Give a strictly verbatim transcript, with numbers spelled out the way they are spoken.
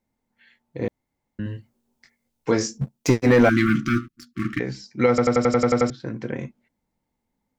eh, pues tiene la libertad porque es, lo haces entre